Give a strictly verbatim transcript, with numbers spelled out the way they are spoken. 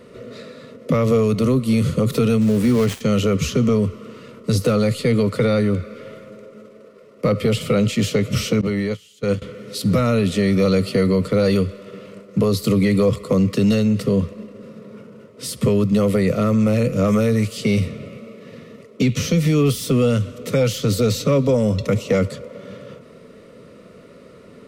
Paweł drugi, o którym mówiło się, że przybył z dalekiego kraju, papież Franciszek przybył jeszcze z bardziej dalekiego kraju, bo z drugiego kontynentu, z południowej Ameryki, i przywiózł też ze sobą, tak jak